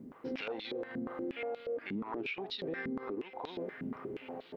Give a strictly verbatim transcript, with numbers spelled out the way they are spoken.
стою и машу тебе руку.